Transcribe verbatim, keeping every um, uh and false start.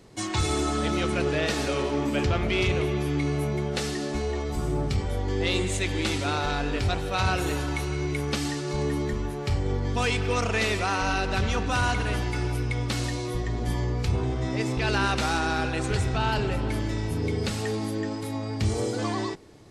E mio fratello, un bel bambino, e inseguiva le farfalle. Poi correva da mio padre e scalava le sue spalle.